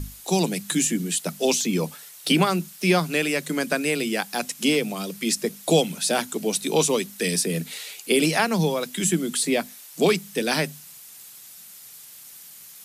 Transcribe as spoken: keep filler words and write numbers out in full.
kolme kysymystä osio. Kimanttia neljäkymmentäneljä at gmail piste com sähköpostiosoitteeseen. Eli N H L-kysymyksiä voitte lähettää